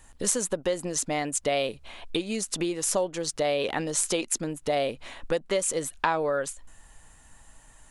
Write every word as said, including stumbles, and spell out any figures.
This is the businessman's day. It used to be the soldier's day and the statesman's day, but this is ours.